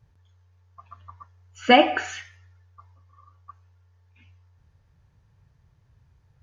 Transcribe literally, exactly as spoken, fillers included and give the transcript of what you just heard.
sechs